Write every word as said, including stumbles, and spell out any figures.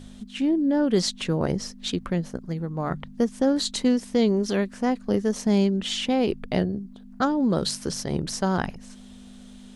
"Did you notice, Joyce," she presently remarked, "that those two things are exactly the same shape and almost the same size?"